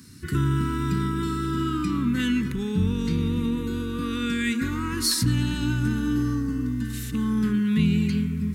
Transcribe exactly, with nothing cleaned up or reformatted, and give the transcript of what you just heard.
Come and pour yourself